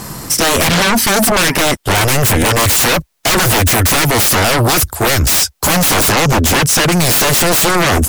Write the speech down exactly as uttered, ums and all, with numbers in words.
Stay at Whole Foods Market. Planning for your next trip? Elevate your travel style with Quince. Quince has all the jet-setting essentials you want